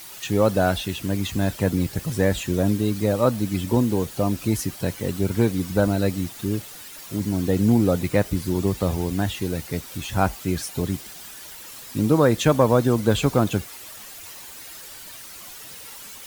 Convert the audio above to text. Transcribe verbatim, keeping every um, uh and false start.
adás és megismerkednétek az első vendéggel, addig is gondoltam, készítek egy rövid bemelegítő, úgymond egy nulladik epizódot, ahol mesélek egy kis háttérsztorit. Én Dobai Csaba vagyok, de sokan csak